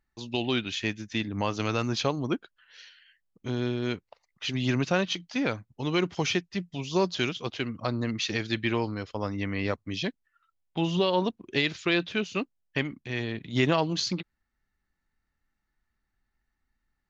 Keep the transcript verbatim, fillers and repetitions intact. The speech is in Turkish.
doluydu. Şeyde değil. Malzemeden de çalmadık. Ee, Şimdi yirmi tane çıktı ya. Onu böyle poşetleyip buzluğa atıyoruz. Atıyorum annem işte evde biri olmuyor falan yemeği yapmayacak. Buzluğa alıp airfryer'a atıyorsun. Hem e, yeni almışsın gibi